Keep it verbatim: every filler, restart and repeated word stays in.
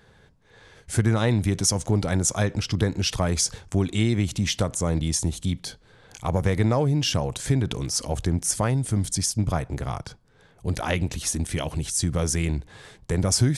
Für den einen wird es aufgrund eines alten Studentenstreichs wohl ewig die Stadt sein, die es nicht gibt. Aber wer genau hinschaut, findet uns auf dem zweiundfünfzigsten Breitengrad. Und eigentlich sind wir auch nicht zu übersehen, denn das höchste